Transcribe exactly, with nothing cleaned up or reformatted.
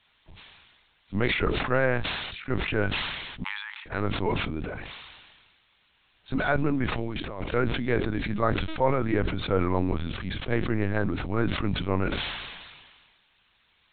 mixture of prayer, scripture, music, and a thought for the day. Some admin before we start. Don't forget that if you'd like to follow the episode along with a piece of paper in your hand with the words printed on it,